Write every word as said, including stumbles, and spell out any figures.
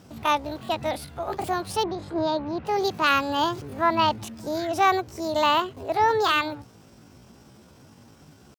W każdym kwiatuszku są przebiśniegi, tulipany, dzwoneczki, żonkile, rumianki.